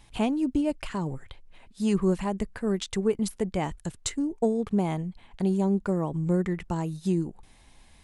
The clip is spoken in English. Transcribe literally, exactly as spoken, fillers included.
Can you be a coward, you who have had the courage to witness the death of two old men and a young girl murdered by you?